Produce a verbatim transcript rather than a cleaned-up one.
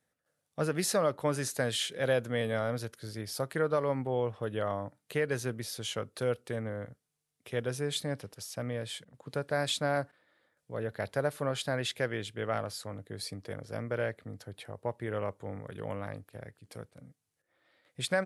Az a viszonylag konzisztens eredmény a nemzetközi szakirodalomból, hogy a kérdezőbiztosan történő kérdezésnél, tehát a személyes kutatásnál, vagy akár telefonosnál is kevésbé válaszolnak őszintén az emberek, mint hogyha papír alapon vagy online kell kitölteni. És nem